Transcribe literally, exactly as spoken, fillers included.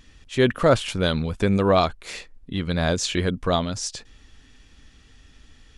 She had crushed them within the rock, even as she had promised.